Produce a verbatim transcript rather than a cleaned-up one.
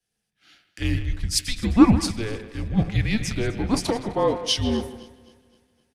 And you can speak a little to that, and we'll get into that, but let's talk about your